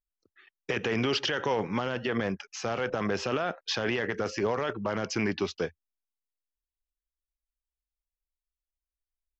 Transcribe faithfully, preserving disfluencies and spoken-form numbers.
Eta industriako management zaharretan bezala, sariak eta zigorrak banatzen dituzte.